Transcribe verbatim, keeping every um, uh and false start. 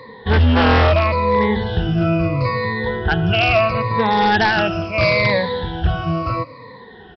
I miss you. I never thought I'd care.